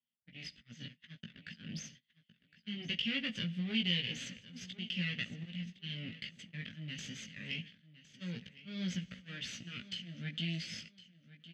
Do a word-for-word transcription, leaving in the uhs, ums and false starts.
produce positive outcomes. And the care that's avoided is supposed to be care that would have been considered unnecessary. So the goal is, of course, not to reduce